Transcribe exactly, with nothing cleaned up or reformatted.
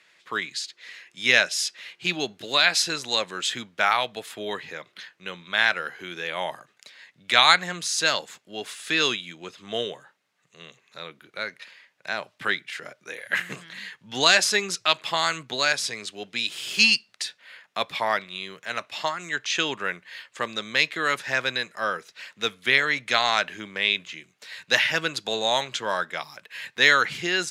priest. Yes, he will bless his lovers who bow before him, no matter who they are. God himself will fill you with more. Mm, that'll, that'll, that'll preach right there. Mm-hmm. Blessings upon blessings will be heaped upon you and upon your children from the maker of heaven and earth, the very God who made you. The heavens belong to our God. They are his